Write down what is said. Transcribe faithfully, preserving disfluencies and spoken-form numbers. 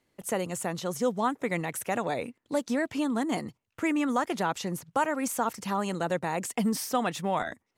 Setting essentials you'll want for your next getaway, like European linen, premium luggage options, buttery soft Italian leather bags, and so much more.